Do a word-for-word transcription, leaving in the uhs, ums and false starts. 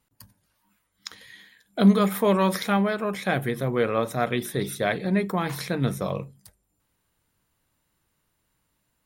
Ymgorfforodd llawer o'r llefydd a welodd ar ei ffeithiau yn ei gwaith llenyddol.